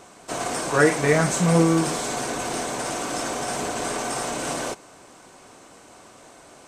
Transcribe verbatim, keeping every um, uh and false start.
Great dance moves.